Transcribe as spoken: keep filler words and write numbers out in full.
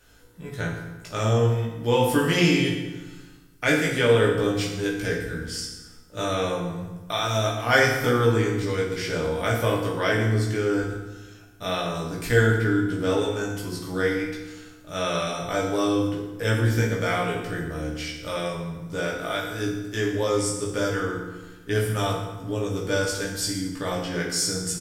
Okay. Um, well, for me, I think y'all are a bunch of nitpickers. Um, uh, I thoroughly enjoyed the show. I thought the writing was good. Uh, the character development was great. Uh, I loved everything about it, pretty much. Um, that I, it, it was the better, if not one of the best M C U projects since